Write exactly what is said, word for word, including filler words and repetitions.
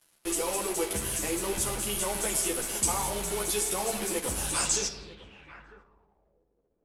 All the wicked, ain't no turkey on Thanksgiving. My homeboy just don't be nigga. I just